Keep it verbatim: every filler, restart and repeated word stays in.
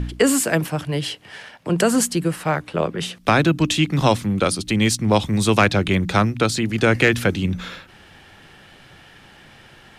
Ist es einfach nicht. Und das ist die Gefahr, glaube ich. Beide Boutiquen hoffen, dass es die nächsten Wochen so weitergehen kann, dass sie wieder Geld verdienen.